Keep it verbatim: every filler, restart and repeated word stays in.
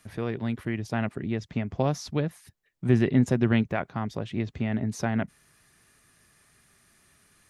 affiliate link for you to sign up for E S P N Plus with. Visit inside the rink dot com slash E S P N and sign up